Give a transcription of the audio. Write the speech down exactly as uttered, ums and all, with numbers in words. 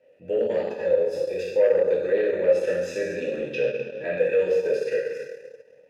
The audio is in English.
Beaumont Hills is part of the Greater Western Sydney region and the Hills District.